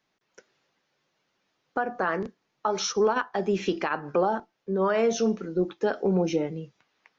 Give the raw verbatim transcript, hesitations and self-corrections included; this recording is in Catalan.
Per tant, el solà edificable no és un producte homogeni.